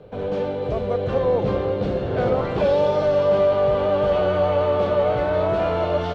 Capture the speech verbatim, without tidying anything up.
From the cold and a cold